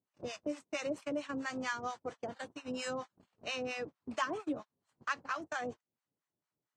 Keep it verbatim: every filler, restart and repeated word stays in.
eh, seres que les han dañado porque han recibido eh, daño a causa de